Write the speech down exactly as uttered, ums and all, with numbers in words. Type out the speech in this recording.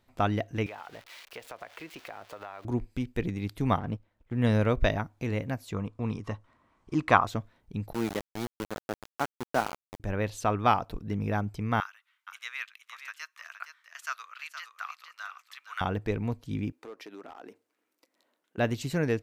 battaglia legale, che è stata criticata da gruppi per i diritti umani, l'Unione Europea e le Nazioni Unite. Il caso, in cui gli attivisti sono stati accusati per aver salvato dei migranti in mare e di averli portati a terra, è stato rigettato dal Tribunale per motivi procedurali. La decisione del